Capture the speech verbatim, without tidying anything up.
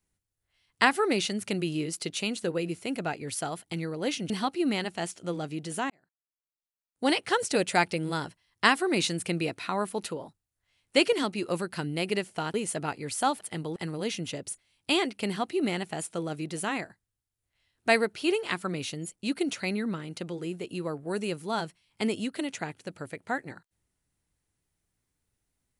Affirmations can be used to change the way you think about yourself and your relationship and help you manifest the love you desire. When it comes to attracting love, affirmations can be a powerful tool. They can help you overcome negative thoughts about yourself and relationships and can help you manifest the love you desire. By repeating affirmations, you can train your mind to believe that you are worthy of love and that you can attract the perfect partner.